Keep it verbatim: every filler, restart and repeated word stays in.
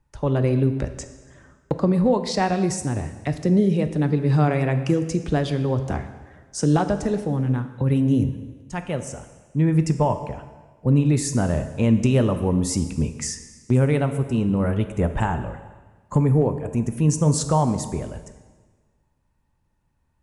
hålla dig i loopet. Och kom ihåg, kära lyssnare, efter nyheterna vill vi höra era guilty pleasure-låtar. Så ladda telefonerna och ring in. Tack Elsa, nu är vi tillbaka. Och ni lyssnare är en del av vår musikmix. Vi har redan fått in några riktiga pärlor. Kom ihåg att det inte finns någon skam i spelet.